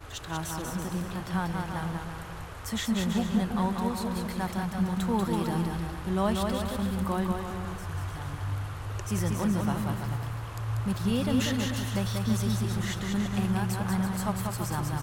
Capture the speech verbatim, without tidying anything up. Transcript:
Straße unter den Platanen entlang. Zwischen den humpenden Autos und den knatternden Motorrädern, beleuchtet von den goldenen. Sie sind unbewaffnet. Mit jedem Schritt flechten sich diese Stimmen enger zu einem Zopf zusammen.